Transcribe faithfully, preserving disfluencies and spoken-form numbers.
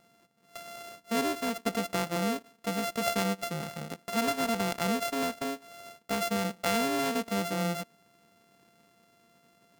Jeder weiß mit der Warum, es ist bekannt zu machen. Es kann aber dabei anfangen, dass man einmal die Person